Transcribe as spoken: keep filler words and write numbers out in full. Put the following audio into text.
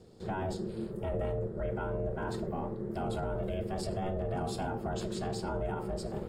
guys, and then we run the basketball. Those are on the defensive end, and they'll set up for success on the offensive end.